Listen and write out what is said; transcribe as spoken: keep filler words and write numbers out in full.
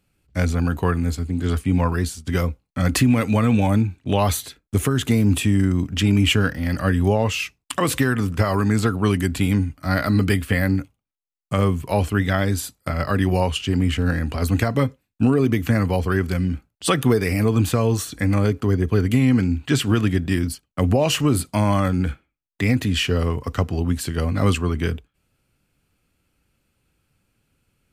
as I'm recording this. I think there's a few more races to go. Uh, team went one and one, lost the first game to Jamie Shirt and Artie Walsh. I was scared of the Talroomies. They're a really good team. I, I'm a big fan of all three guys, uh, Artie Walsh, Jamie Shirt, and Plasma Kappa. I'm a really big fan of all three of them. Just like the way they handle themselves, and I like the way they play the game, and just really good dudes. Uh, Walsh was on Dante's show a couple of weeks ago, and that was really good.